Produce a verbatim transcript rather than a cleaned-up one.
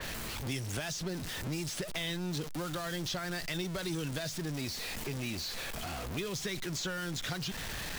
The investment needs to end regarding China. Anybody who invested in these in these uh, real estate concerns, country